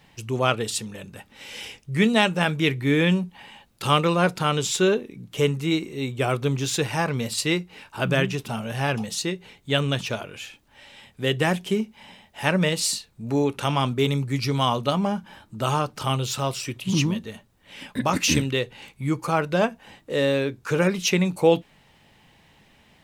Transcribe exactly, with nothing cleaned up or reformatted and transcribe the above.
duvar resimlerinde. Günlerden bir gün Tanrılar Tanrısı kendi yardımcısı Hermes'i, haberci Tanrı Hermes'i yanına çağırır. Ve der ki, Hermes bu tamam benim gücümü aldı ama daha tanrısal süt içmedi. Hı hı. Bak şimdi yukarıda e, kraliçenin kol